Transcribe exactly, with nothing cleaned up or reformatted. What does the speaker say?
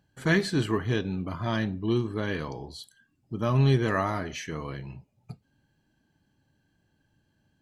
Faces were hidden behind blue veils, with only their eyes showing.